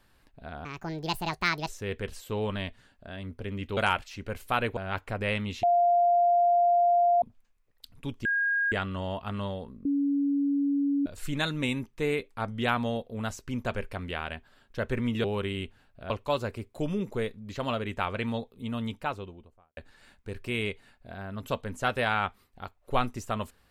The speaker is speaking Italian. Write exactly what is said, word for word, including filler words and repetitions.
uh, con diverse realtà, diverse persone, uh, imprenditori, per fare uh, accademici. Tutti hanno, hanno... Finalmente abbiamo una spinta per cambiare, cioè per migliori, uh, qualcosa che comunque, diciamo la verità, avremmo in ogni caso dovuto fare. Perché, uh, non so, pensate a, a quanti stanno